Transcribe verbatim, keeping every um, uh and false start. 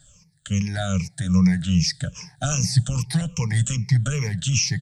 che l'arte non agisca, anzi purtroppo nei tempi brevi agisce